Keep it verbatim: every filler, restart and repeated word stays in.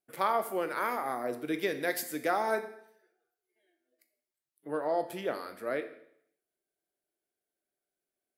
powerful in our eyes, but again, next to God, we're all peons, right?